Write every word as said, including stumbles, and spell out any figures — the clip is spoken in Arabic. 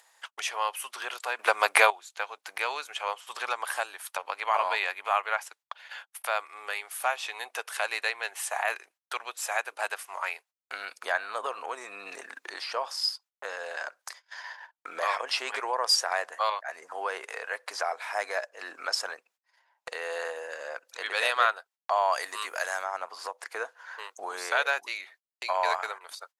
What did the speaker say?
مش هبقى مبسوط غير طيب لما اتجوز، تاخد تتجوز مش هبقى مبسوط غير لما اخلف، طب اجيب عربيه اه اجيب عربيه احسن. فما ينفعش ان انت تخلي دايما السعاده تربط السعاده بهدف معين. مم، يعني نقدر نقول ان ال- الشخص آه، ما اه يحاولش يجري ورا السعادة، اه يعني هو يركز على الحاجة ال- مثلا آه، اللي بيبقى ليها تعمل معنى. اه اللي مم. تبقى لها معنى بالظبط كده. مم. و... والسعاده و... هتيجي تيجي كده اه كده من نفسها.